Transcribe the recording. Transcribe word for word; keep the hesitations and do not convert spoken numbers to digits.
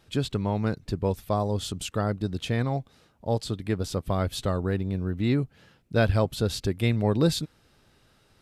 just a moment to both follow, subscribe to the channel, also to give us a five-star rating and review. That helps us to gain more listeners.